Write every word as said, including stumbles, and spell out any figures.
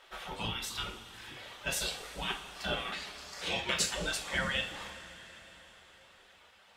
for Williamstown. This is what um, movements from this period